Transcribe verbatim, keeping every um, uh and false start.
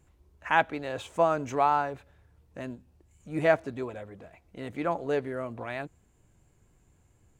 happiness, fun, drive, then you have to do it every day. And if you don't live your own brand,